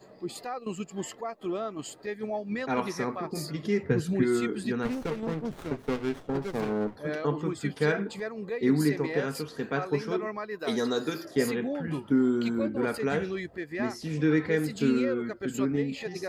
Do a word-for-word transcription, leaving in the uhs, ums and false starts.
O Estado, nos últimos quatro anos, teve um aumento Alors, de repasses. Os municípios de trinta e um por cento. É, os municípios tiveram um ganho de C M S além da normalidade. Segundo, que quando você diminui o I P V A, esse dinheiro que a pessoa deixa de gastar